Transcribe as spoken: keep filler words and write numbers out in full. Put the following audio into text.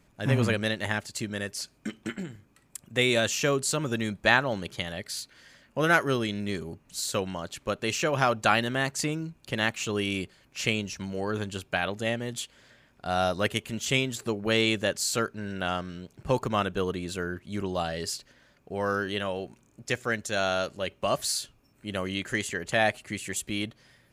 I think mm-hmm. it was like a minute and a half to two minutes. They uh, showed some of the new battle mechanics. Well, they're not really new so much, but they show how Dynamaxing can actually change more than just battle damage. Uh, like, it can change the way that certain um, Pokemon abilities are utilized, or, you know, different, uh, like, buffs. You know, you increase your attack, increase your speed.